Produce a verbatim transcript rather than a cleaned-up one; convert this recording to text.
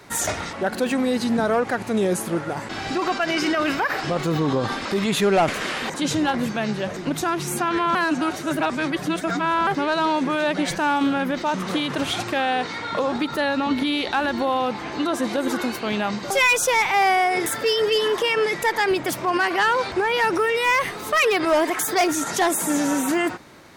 Jak ktoś umie jeździć na rolkach, to nie jest trudna. Długo pan jeździ na łyżwach? Bardzo długo. pięćdziesiąt lat. dziesięć lat już będzie. Uczyłam się sama, dużo zrobił być nóżkoma. No wiadomo, były jakieś tam wypadki, troszeczkę ubite nogi, ale było dosyć dobrze, to wspominam. Uczyłam się e, z pingwinkiem, tata mi też pomagał. No i ogólnie fajnie było tak spędzić czas z... z